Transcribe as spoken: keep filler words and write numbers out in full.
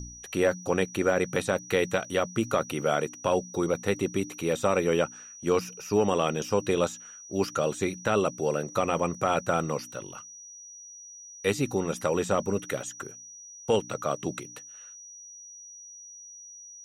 Kiekkonekivääripesäkkeitä ja pikakiväärit paukkuivat heti pitkiä sarjoja, jos suomalainen sotilas uskalsi tällä puolen kanavan päätään nostella. Esikunnasta oli saapunut käsky. Polttakaa tukit.